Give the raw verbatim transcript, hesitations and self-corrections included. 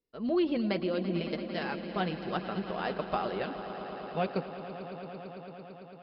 muihin medioihin liitettyä fanituotantoa aika paljon. Vaikka